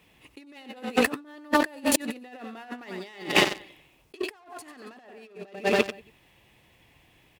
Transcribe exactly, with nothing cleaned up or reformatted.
imedo gi kamano ka itiyo gi ndara mar manyanya. Ikawo tan mar ariyo